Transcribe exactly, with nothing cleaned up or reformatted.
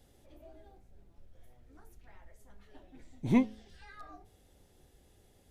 muskrat or something.